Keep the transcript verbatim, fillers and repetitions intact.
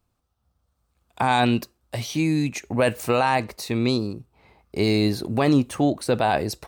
And a huge red flag to me is when he talks about his